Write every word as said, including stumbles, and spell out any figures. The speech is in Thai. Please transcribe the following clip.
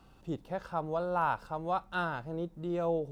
ผิดแค่คำว่าหลากคำว่าอ่าแค่นิดเดียว